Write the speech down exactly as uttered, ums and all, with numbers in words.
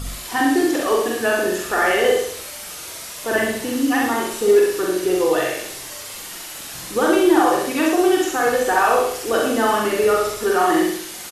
Tempted to open it up and try it, but I'm thinking I might save it for the giveaway. Let me know, if you guys want me to try this out, let me know and maybe I'll just put it on in